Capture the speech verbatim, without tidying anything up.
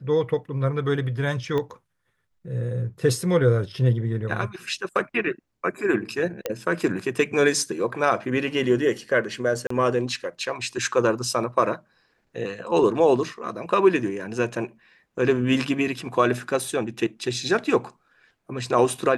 Doğu toplumlarında böyle bir direnç yok. E, teslim oluyorlar Çin'e gibi geliyor Ya bana. abi işte fakir, fakir ülke. E, fakir ülke teknolojisi de yok. Ne yapıyor? Biri geliyor diyor ki kardeşim ben senin madeni çıkartacağım. İşte şu kadar da sana para. E, olur mu? Olur. Adam kabul ediyor yani. Zaten öyle bir bilgi birikim, kualifikasyon, bir te- teçhizat yok. Ama şimdi Avustralya